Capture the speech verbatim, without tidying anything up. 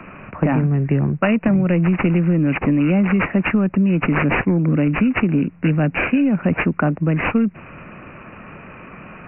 необходимый объем. Поэтому родители вынуждены. Я здесь хочу отметить заслугу родителей, и вообще я хочу как большой